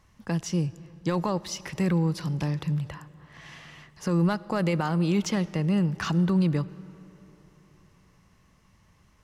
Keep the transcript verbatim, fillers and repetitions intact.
까지 여과 없이 그대로 전달됩니다. 그래서 음악과 내 마음이 일치할 때는 감동이 몇